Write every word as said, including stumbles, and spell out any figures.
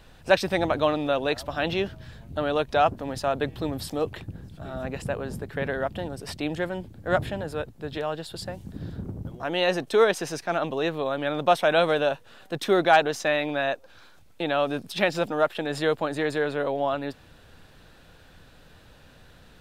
I was actually thinking about going in the lakes behind you, and we looked up and we saw a big plume of smoke. Uh, I guess that was the crater erupting. It was a steam-driven eruption, is what the geologist was saying. I mean, as a tourist, this is kind of unbelievable. I mean, on the bus ride over, the, the tour guide was saying that, you know, the chances of an eruption is zero point zero zero zero one.